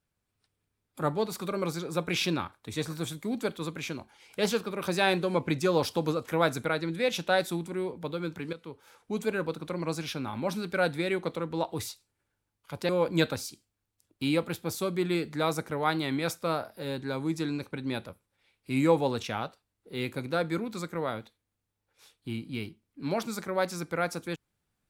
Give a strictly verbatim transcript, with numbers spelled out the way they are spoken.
Работа, с которыми запрещена. То есть, если это все-таки утварь, то запрещено. Если человек, который хозяин дома приделал, чтобы открывать, запирать им дверь, считается утварью, подобен предмету утвари, работа которым разрешена. Можно запирать дверью, у которой была ось, хотя нет оси. И ее приспособили для закрывания места для выделенных предметов. Ее волочат, и когда берут и закрывают и ей. Можно закрывать и запирать, соответственно,